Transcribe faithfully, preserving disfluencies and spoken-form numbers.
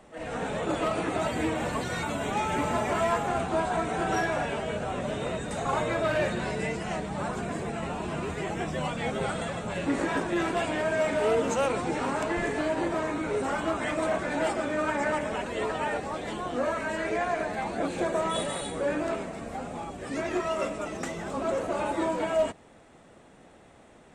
sir उसके बाद ये जो हमारे साथियों को